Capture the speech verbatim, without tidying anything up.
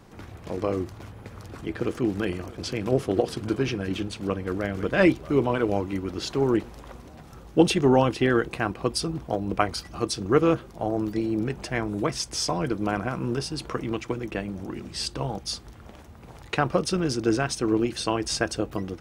Although, you could have fooled me. I can see an awful lot of Division agents running around, but hey, who am I to argue with the story? Once you've arrived here at Camp Hudson, on the banks of the Hudson River, on the Midtown west side of Manhattan, this is pretty much where the game really starts. Camp Hudson is a disaster relief site set up under the